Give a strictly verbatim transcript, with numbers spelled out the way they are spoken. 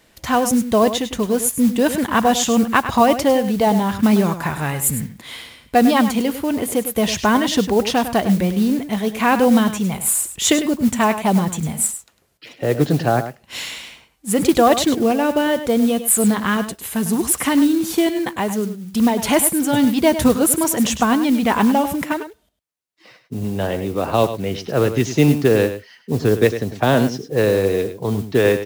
Tausend deutsche Touristen dürfen aber schon ab heute wieder nach Mallorca reisen. Bei mir am Telefon ist jetzt der spanische Botschafter in Berlin, Ricardo Martinez. Schönen guten Tag, Herr Martinez. Äh, guten Tag. Sind die deutschen Urlauber denn jetzt so eine Art Versuchskaninchen, also die mal testen sollen, wie der Tourismus in Spanien wieder anlaufen kann? Nein, überhaupt nicht. Aber die sind äh, unsere besten Fans äh, und äh,